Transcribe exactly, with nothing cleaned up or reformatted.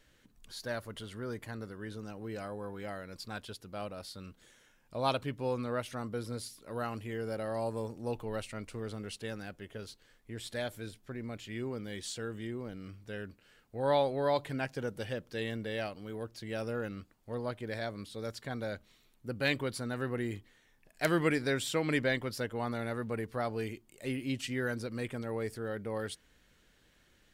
staff, which is really kind of the reason that we are where we are, and it's not just about us. And a lot of people in the restaurant business around here that are all the local restaurateurs understand that, because your staff is pretty much you, and they serve you, and they're we're all we're all connected at the hip day in, day out, and we work together, and we're lucky to have them. So that's kind of the banquets, and everybody everybody there's so many banquets that go on there, and everybody probably each year ends up making their way through our doors.